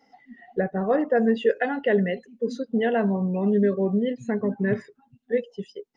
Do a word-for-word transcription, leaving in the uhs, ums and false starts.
La parole est à Monsieur Alain Calmettes, pour soutenir l'amendement numéro mille cinquante-neuf rectifié.